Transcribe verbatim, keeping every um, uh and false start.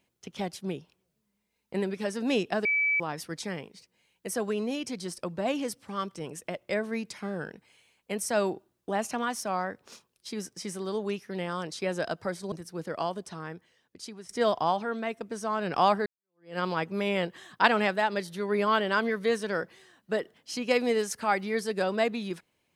to catch me. And then because of me, other lives were changed. And so we need to just obey his promptings at every turn. And so last time I saw her, she was she's a little weaker now, and she has a, a personal that's with her all the time. But she was still, all her makeup is on and all her jewelry. And I'm like, man, I don't have that much jewelry on, and I'm your visitor. But she gave me this card years ago. Maybe you've